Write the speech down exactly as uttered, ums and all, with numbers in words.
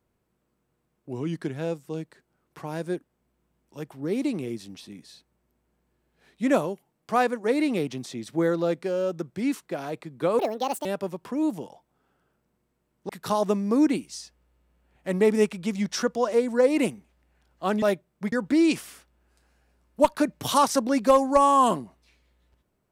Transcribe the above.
Well, you could have like private, like rating agencies. You know, private rating agencies where like uh, the beef guy could go and get a stamp of approval. We could call them Moody's. And maybe they could give you triple A rating on like your beef. What could possibly go wrong?